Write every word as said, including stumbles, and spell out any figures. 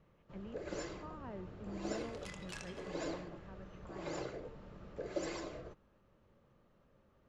And these pause in the middle of their great day when they have a child.